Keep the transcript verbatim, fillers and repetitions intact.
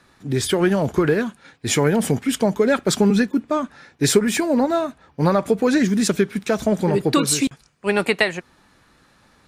des surveillants en colère. Les surveillants sont plus qu'en colère parce qu'on nous écoute pas. Des solutions, on en a. On en a proposé. Je vous dis, ça fait plus de quatre ans qu'on en propose. Bruno Kettel, je...